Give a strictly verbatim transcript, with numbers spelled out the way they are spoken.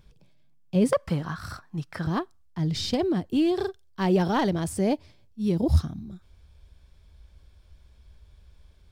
איזה פרח נקרא על שם העיר, העיירה למעשה, ירוחם?